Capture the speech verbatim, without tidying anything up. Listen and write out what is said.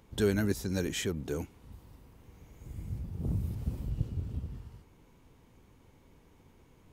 doing everything that it should do.